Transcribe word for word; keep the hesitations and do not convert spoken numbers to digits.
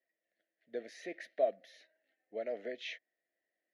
There were six pubs, one of which